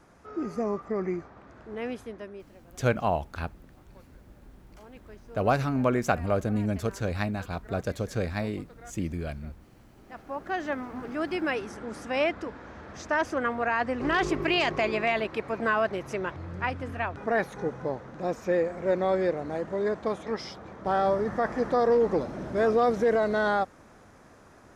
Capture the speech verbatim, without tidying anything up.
เชิญออกครับแต่ว่าทางบริษัทของเราจะมีเงินชดเชยให้นะครับเราจะชดเชยให้สี่เดือนda pokažem ljudima u svetu šta su nam uradili naši prijatelji veliki pod navodnicima. Ajde zdravo. Preskupo da se renovira, najbolje to srušiti. Pa ipak je to ruglo. Bez obzira na